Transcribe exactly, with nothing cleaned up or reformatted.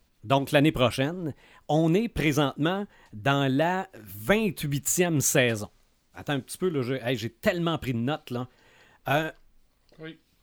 Donc, l'année prochaine, on est présentement dans la vingt-huitième saison. Attends un petit peu, là, j'ai, hey, j'ai tellement pris de notes, là. Euh, oui.